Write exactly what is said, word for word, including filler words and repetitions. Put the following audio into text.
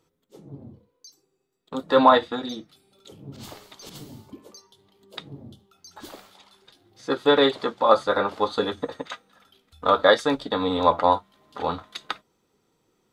Nu te mai feri. Se ferește pasărea, nu pot să le... Ok, hai să închidem minimapa. Bun.